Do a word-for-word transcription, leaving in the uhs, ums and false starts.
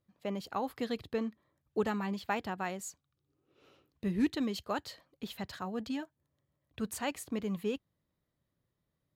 wenn ich aufgeregt bin oder mal nicht weiter weiß. Behüte mich Gott, ich vertraue dir. Du zeigst mir den Weg.